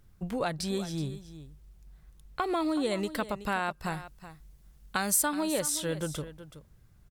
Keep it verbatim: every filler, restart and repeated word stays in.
bu ade yi ama ho ye nika papa ansa ho ye sre dodo